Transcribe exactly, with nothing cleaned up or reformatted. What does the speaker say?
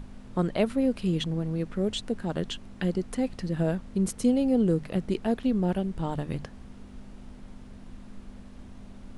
On every occasion when we approached the cottage, I detected her in stealing a look at the ugly modern part of it.